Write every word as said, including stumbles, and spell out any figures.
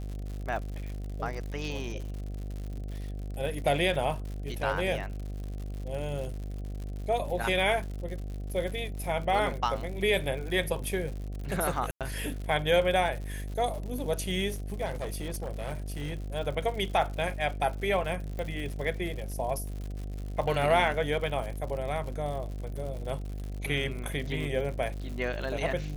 แบบสปาเกตตี้อะไรอิตาเลียนเหรออิตาเลียนเออก็โอเคนะสปาเกตตี้ทานบ้างแต่แม่งเลี่ยนนะเลี่ยนสมชื่อทานเยอะไม่ได้ก็รู้สึกว่าชีสทุกอย่างใส่ชีสหมดนะชีสแต่มันก็มีตัดนะแอบตัดเปรี้ยวนะก็ดีสปาเกตตี้เนี่ยซอสคาโบนาร่าก็เยอะไปหน่อยคาโบนาร่ามันก็มันก็เนาะครีมครีมมี่เยอะเกินไปกินเยอะแล้วแต่ถ้าเป็น